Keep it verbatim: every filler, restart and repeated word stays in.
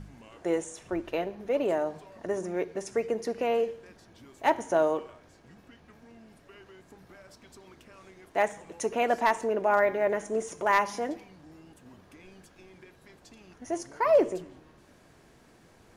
this freaking video, this this freaking two K episode. That's Tequila passing me the ball right there, and that's me splashing. This is crazy.